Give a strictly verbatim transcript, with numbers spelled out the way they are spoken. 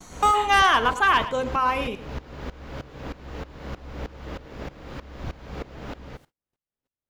มึงอ่ะรักษาเกินไป